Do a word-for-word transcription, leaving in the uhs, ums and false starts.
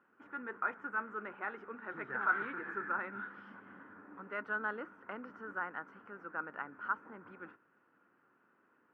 Ich bin mit euch zusammen so eine herrlich unperfekte ja. Familie zu sein. Und der Journalist endete seinen Artikel sogar mit einem passenden Bibel...